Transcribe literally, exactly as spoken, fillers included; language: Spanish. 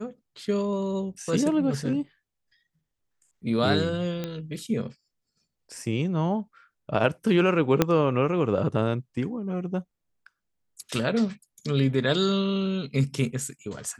ocho, puede Sí, ser, algo no sé. así. Y Igual, vigío. sí, no. Harto yo lo recuerdo, no lo recordaba tan antiguo, la verdad. Claro, literal, es que es, igual